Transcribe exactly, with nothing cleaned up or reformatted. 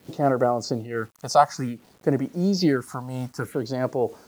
counterbalance in here, it's actually going to be easier for me to, for example,